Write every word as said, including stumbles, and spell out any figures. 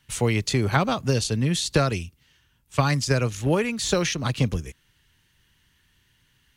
for you, too. How about this? A new study finds that avoiding social – I can't believe it.